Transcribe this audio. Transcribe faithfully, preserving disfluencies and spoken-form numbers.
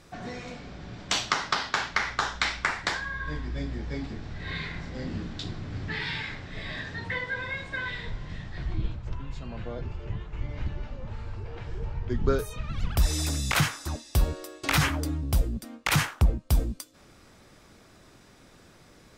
Thank you, thank you, thank you. Thank you. Show my butt. Big butt.